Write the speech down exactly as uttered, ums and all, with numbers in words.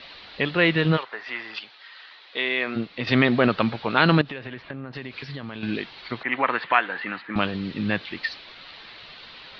El Rey del Norte, sí, sí, sí. Eh, ese me, bueno, tampoco, ah, no mentiras, él está en una serie que se llama, el, creo que El Guardaespaldas, si no estoy mal, en, en Netflix.